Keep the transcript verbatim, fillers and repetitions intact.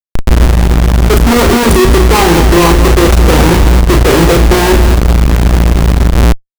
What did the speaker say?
It's not easy to find a philosopher's stone to put in the